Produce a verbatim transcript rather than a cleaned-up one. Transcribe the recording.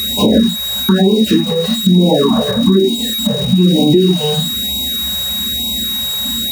I entered this more like a brute than a human being.